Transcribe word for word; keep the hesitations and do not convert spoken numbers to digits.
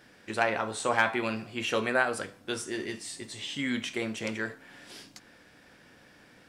Because I, I was so happy when he showed me that. I was like, this it's it's a huge game changer.